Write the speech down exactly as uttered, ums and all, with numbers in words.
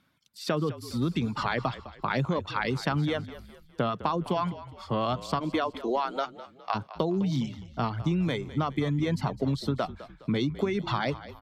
叫做子品牌吧，白鹤牌香烟的包装和商标图案呢，啊，都以啊英美那边烟草公司的玫瑰牌